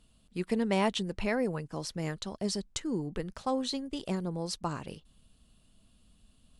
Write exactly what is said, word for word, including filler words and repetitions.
You can imagine the periwinkle's mantle as a tube enclosing the animal's body.